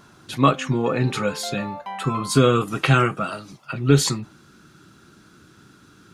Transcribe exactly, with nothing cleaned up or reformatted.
It's much more interesting to observe the caravan and listen.